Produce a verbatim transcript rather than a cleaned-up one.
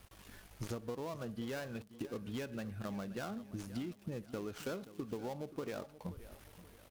Заборона діяльності об'єднань громадян здійснюється лише в судовому порядку.